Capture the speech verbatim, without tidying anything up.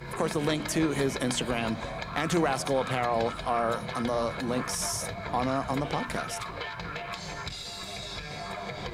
Of course, the link to his Instagram and to Rascal Apparel are on the links on, a, on the podcast.